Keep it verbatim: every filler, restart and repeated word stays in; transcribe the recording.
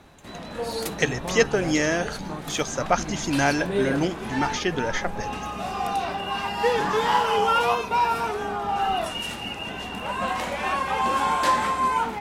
Elle est piétonnière sur sa partie finale le long du marché de la Chapelle.